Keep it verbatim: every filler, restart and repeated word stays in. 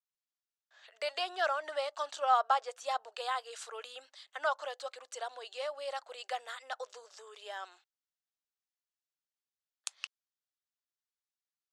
Ndindi Nyoro niwe controller wa budget ya bunge ya gĩbũrũri na no akoretwo akĩrutĩra mũingĩ wĩra kũringana na ũthuthuria.